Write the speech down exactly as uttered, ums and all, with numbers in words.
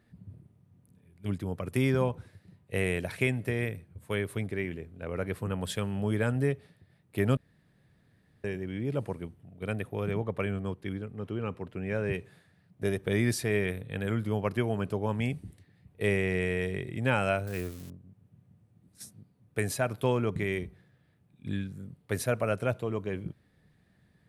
el último partido, eh, la gente, fue, fue increíble. La verdad que fue una emoción muy grande que no de, de vivirla porque grandes jugadores de Boca para ellos no tuvieron, no tuvieron la oportunidad de, de despedirse en el último partido como me tocó a mí. Eh, y nada, eh, pensar todo lo que, pensar para atrás todo lo que